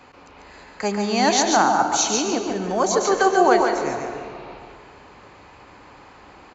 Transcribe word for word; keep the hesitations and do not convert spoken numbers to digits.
Конечно, общение приносит удовольствие.